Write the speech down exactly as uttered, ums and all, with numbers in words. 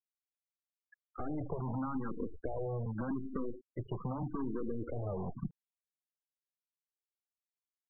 ani porównania powstało z gęstą i cuchnącą wodą kanału.